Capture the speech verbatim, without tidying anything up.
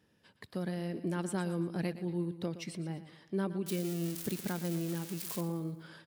ktoré navzájom regulujú to, či sme nabudení, pripravení na výkon,